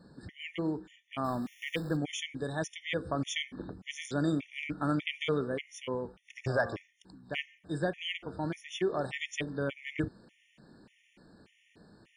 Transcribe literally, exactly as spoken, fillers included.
to um, make the motion, there has to be a function which is running on an interval, right? So exactly. That, is that a performance issue, or have you checked the